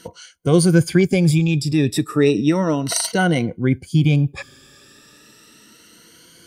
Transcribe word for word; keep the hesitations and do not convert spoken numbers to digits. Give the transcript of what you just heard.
Those are the three things you need to do to create your own stunning repeating